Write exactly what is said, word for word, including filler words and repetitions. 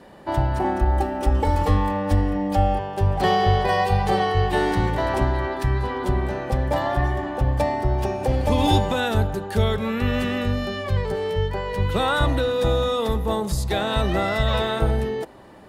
Climbed up on the skyline.